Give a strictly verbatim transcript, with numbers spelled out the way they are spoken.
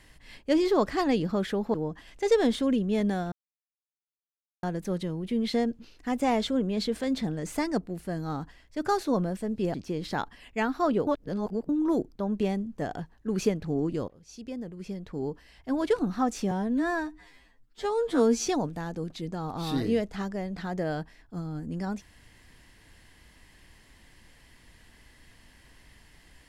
尤其是我看了以后收获多。在这本书里面呢，的作者吴俊生，他在书里面是分成了三个部分哦，就告诉我们分别介绍，然后有公路东边的路线图，有西边的路线图。哎，我就很好奇啊，那中轴线我们大家都知道啊，因为他跟他的呃，您刚刚